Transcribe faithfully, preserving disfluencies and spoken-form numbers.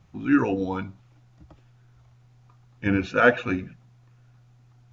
zero one, and it's actually